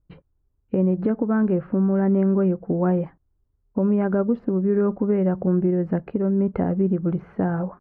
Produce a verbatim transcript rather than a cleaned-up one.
Eno ejja kubanga efuumuula n'engoye ku waya. Omuyaga gusuubirwa okubeera ku mbiro za kilomita abiri buli ssaawa.